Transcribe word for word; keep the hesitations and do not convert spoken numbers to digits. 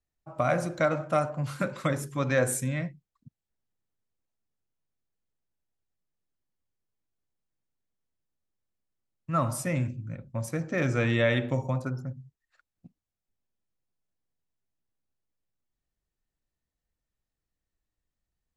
Rapaz, o cara tá com, com esse poder assim, é? Não, sim, né, com certeza. E aí, por conta de...